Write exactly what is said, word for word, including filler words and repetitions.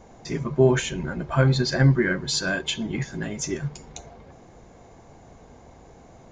of abortion and opposes embryo research and euthanasia.